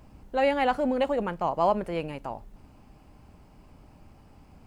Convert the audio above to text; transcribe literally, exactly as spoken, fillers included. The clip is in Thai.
แล้วยังไงแล้วคือมึงได้คุยกับมันต่อป่ะว่ามันจะยังไงต่อ